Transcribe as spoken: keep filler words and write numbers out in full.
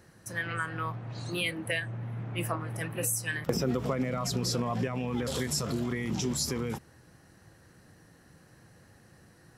Non hanno niente, mi fa molta impressione. Essendo qua in Erasmus non abbiamo le attrezzature giuste per